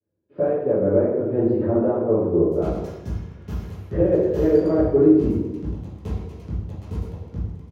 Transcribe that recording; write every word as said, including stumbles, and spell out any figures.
Vijf jaar bij wijkpreventie, gaan we daar nog over doorpraten. Gerrit, Gerrit de Waard, politie.